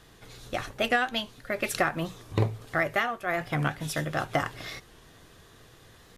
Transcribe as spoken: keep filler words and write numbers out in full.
Yeah, they got me. Crickets got me. All right, that'll dry. Okay, I'm not concerned about that.